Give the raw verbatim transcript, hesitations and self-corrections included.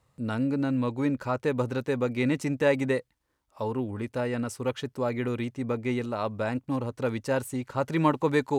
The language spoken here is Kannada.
ನಂಗ್ ನನ್ ಮಗುವಿನ್ ಖಾತೆ ಭದ್ರತೆ ಬಗ್ಗೆನೇ ಚಿಂತೆ ಆಗಿದೆ. ಅವ್ರು ಉಳಿತಾಯನ ಸುರಕ್ಷಿತ್ವಾಗಿಡೋ ರೀತಿ ಬಗ್ಗೆಯೆಲ್ಲ ಬ್ಯಾಂಕ್ನೋರ್ ಹತ್ರ ವಿಚಾರ್ಸಿ ಖಾತ್ರಿ ಮಾಡ್ಕೋಬೇಕು.